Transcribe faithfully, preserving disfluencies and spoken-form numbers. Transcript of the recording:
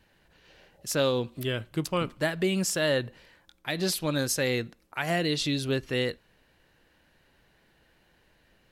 So yeah, good point. That being said, I just want to say I had issues with it.